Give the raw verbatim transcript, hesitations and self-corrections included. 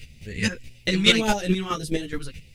Yeah. And meanwhile, like, and meanwhile, this manager was like,